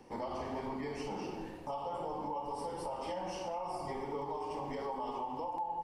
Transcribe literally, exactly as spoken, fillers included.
raczej tego nie przeżył. Na pewno była to sekcja ciężka, z niewydolnością wielonarządową.